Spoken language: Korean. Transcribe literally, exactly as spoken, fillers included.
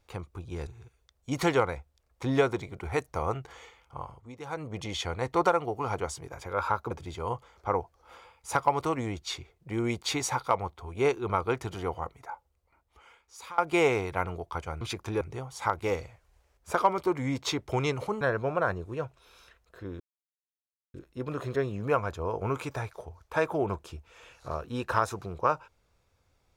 캠프 예, 이틀 전에 들려드리기도 했던 어, 위대한 뮤지션의 또 다른 곡을 가져왔습니다. 제가 가끔 드리죠. 바로 사카모토 류이치, 류이치 사카모토의 음악을 들으려고 합니다. 사계라는 곡 가져왔는씩 들렸는데요. 사계. 사카모토 류이치 본인 혼 앨범은 아니고요. 그 이분도 굉장히 유명하죠. 오누키 타이코, 타이코 오누키. 어, 이 가수분과